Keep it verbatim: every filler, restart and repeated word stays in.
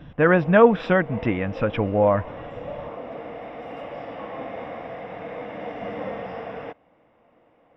There is no certainty in such a war.